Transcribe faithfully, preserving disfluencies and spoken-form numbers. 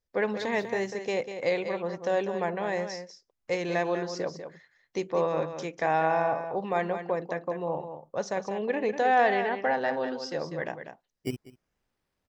Pero mucha gente dice que el propósito del humano es eh, la evolución. Tipo, que cada humano cuenta como, o sea, como un granito de arena para la evolución, ¿verdad?